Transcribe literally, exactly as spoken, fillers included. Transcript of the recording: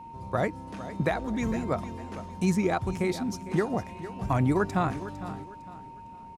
right? That would be Levo. Easy applications your way, on your time.